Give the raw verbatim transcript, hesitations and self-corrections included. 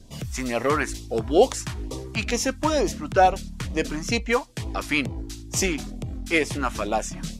sin errores o bugs y que se puede disfrutar de principio a fin. Sí, es una falacia.